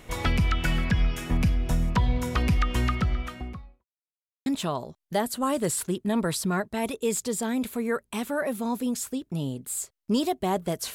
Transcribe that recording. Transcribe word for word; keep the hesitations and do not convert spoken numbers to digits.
That's why the Sleep Number Smart Bed is designed for your ever-evolving sleep needs. Need a bed that's